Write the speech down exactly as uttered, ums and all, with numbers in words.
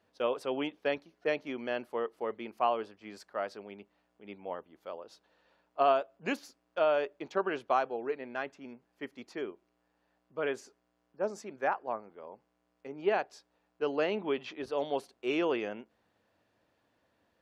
So, so we thank you, thank you, men, for, for being followers of Jesus Christ, and we need, we need more of you, fellas. Uh, this uh, Interpreter's Bible, written in nineteen fifty-two, but it doesn't seem that long ago, and yet the language is almost alien.